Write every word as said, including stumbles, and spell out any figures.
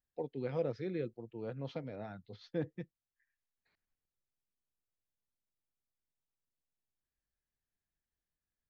portugués a Brasil y el portugués no se me da. Entonces,